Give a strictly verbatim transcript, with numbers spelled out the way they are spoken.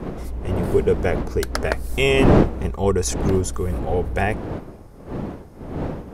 and you put the back plate back in, and all the screws going all back.